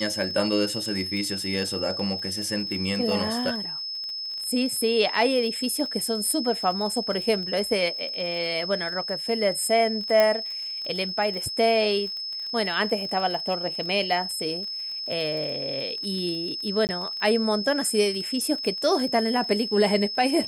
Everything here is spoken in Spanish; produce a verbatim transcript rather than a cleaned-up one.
saltando de esos edificios y eso da como que ese sentimiento nostálgico. Claro. Sí, sí, hay edificios que son súper famosos, por ejemplo, ese, eh, bueno, Rockefeller Center, el Empire State, bueno, antes estaban las Torres Gemelas, sí, eh, y, y bueno, hay un montón así de edificios que todos están en las películas en Spider-Man.